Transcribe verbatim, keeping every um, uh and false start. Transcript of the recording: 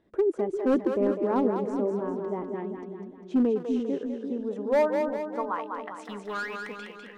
Princess heard the bear growling so loud that night, she made sure he was roaring with delight as he worried to take